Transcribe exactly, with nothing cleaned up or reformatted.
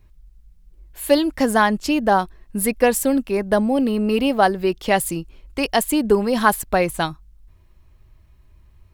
Film ਖਜ਼ਾਨਚੀ ਦਾ ਜ਼ਿਕਰ ਸੁਣ ਕੇ ਦੱਮੋ ਨੇ ਮੇਰੇ ਵਲ ਵੇਖਿਆ ਸੀ, ਤੇ ਅਸੀਂ ਦੋਵੇਂ ਹੱਸ ਪਏ ਸਾਂ.